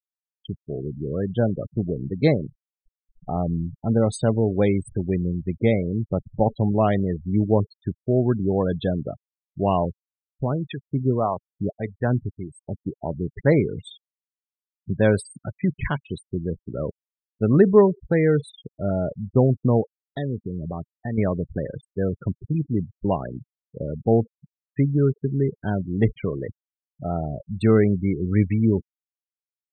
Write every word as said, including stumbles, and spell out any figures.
to forward your agenda, to win the game. Um, and there are several ways to winning the game, but bottom line is you want to forward your agenda while trying to figure out the identities of the other players. There's a few catches to this though. The liberal players uh, don't know anything about any other players. They're completely blind, uh, both figuratively and literally, uh, during the reveal